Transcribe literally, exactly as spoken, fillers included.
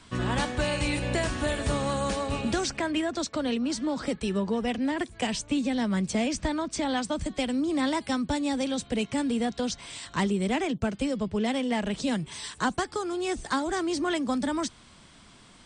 Para pedirte perdón. Dos candidatos con el mismo objetivo, gobernar Castilla-La Mancha. Esta noche a las doce termina la campaña de los precandidatos a liderar el Partido Popular en la región. A Paco Núñez ahora mismo le encontramos